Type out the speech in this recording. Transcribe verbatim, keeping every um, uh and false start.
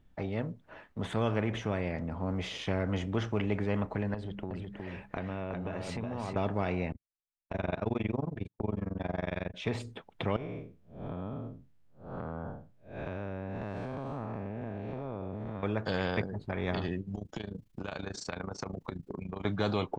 ايام. بس هو غريب شويه يعني، هو مش مش بوش بول ليج زي ما كل الناس بتقول. انا بقسمه على اربع ايام. اول يوم بيكون تشيست وتراي. اقول لك آه فكره سريعه. ممكن، لا لسه يعني مثلا ممكن نقول الجدول